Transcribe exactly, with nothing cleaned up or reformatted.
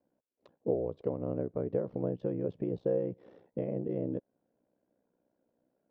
Well, what's going on, everybody? Darryl from Lansdale U S P S A, and in